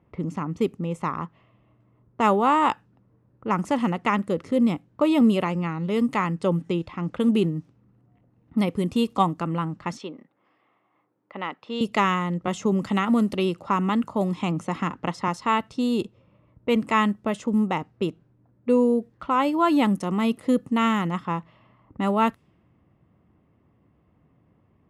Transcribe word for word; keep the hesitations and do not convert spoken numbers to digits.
ถึงสามสิบเมษายนแต่ว่าหลังสถานการณ์เกิดขึ้นเนี่ยก็ยังมีรายงานเรื่องการโจมตีทางเครื่องบินในพื้นที่กองกำลังคาชินขณะที่การประชุมคณะมนตรีความมั่นคงแห่งสหประชาชาติที่เป็นการประชุมแบบปิดดูคล้ายว่ายังจะไม่คืบหน้านะคะแม้ว่า